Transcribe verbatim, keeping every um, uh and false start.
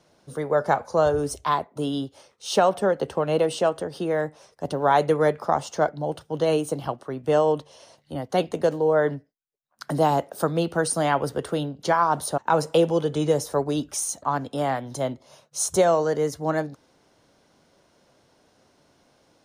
free workout clothes at the shelter, at the tornado shelter here. Got to ride the Red Cross truck multiple days and help rebuild. You know, thank the good Lord that for me personally, I was between jobs. So I was able to do this for weeks on end. And still, it is one of